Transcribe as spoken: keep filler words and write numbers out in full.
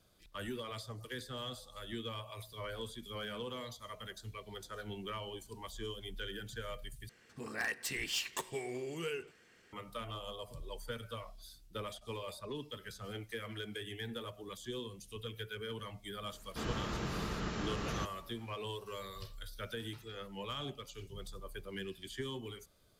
Ajuda a les empreses, ajuda als treballadors i treballadores. Ara, per exemple, començarem un grau i formació en intel·ligència artificial. Richtig cool! Augmentant l'oferta de l'escola de salut, perquè sabem que amb l'envelliment de la població doncs, tot el que té a veure amb cuidar les persones doncs, té un valor estratègic molt alt i per això hem començat a fer també nutrició. Volem